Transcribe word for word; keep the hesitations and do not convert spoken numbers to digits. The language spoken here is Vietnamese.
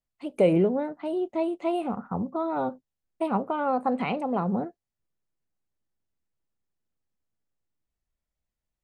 thấy kỳ luôn á, thấy thấy thấy họ không có thấy không có thanh thản trong lòng á.